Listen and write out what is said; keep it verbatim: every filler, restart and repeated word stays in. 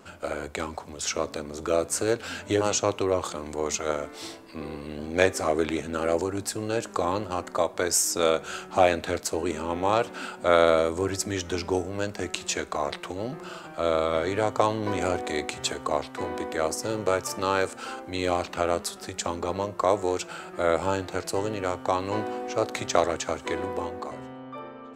կյանքումս շատ եմ զգացել եւ շատ ուրախ եմ, որ մեծ ավելի հնարավորություններ կան հատկապես հայ ընթերցողի համար, որից միշտ դժգոհում են, թե քիչ է կարդում, իրականում իհարկե քիչ է կարդում, պիտի ասեմ, բայց նաեւ մի արդարացուցիչ հանգամանք կա, որ հայ ընթերցողին իրականում շատ քիչ առաջարկելու բան կա։